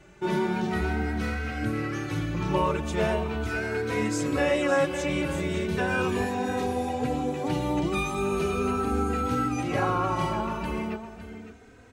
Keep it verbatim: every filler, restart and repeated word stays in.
Morče, ty jsi nejlepší přítel můj. Já